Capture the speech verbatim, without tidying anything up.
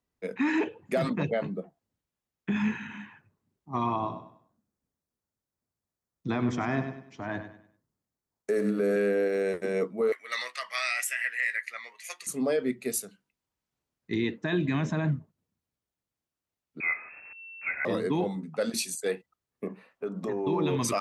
جامده جامده. اه لا مش عارف مش عارف. ال و- ولما طب اسهلها لك، لما بتحطه في الميه بيتكسر. ايه التلج مثلا؟ اه، هو ما الضوء. بيتبلش ازاي؟ الضوء الضوء لما صح.